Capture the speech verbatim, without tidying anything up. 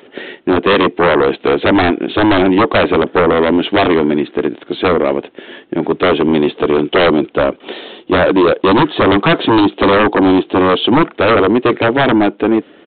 ne ovat eri puolueista. Ja saman, samanhan jokaisella puolueella on myös varjoministerit, jotka seuraavat jonkun toisen ministeriön toimintaa. Ja, ja, ja nyt siellä on kaksi ministeriä ulkoministeriössä, mutta ei ole mitenkään varma, että niitä